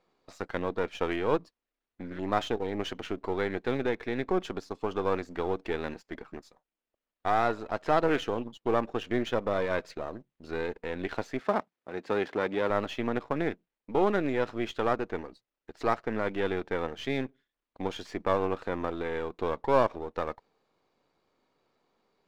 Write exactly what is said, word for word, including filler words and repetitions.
הסכנות האפשריות, ממה שראינו שפשוט קורה עם יותר מדי קליניקות שבסופו של דבר נסגרות כי אין להם מספיק הכנסה. אז הצעד הראשון, שכולם חושבים שהבעיה אצלם, זה אין לי חשיפה, אני צריך להגיע לאנשים הנכונים. בואו נניח והשתלטתם על זה, הצלחתם להגיע ליותר אנשים, כמו שסיפרנו לכם על אותו לקוח ואותה לקוח.